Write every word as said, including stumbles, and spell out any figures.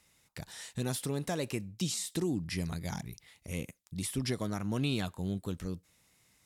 È una strumentale che distrugge magari, e distrugge con armonia comunque il prodotto